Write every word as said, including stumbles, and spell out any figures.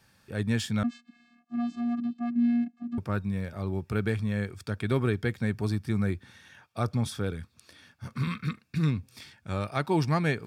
aj dnešná dopadne alebo prebehne v takej dobrej, peknej, pozitívnej atmosfére. Ako už máme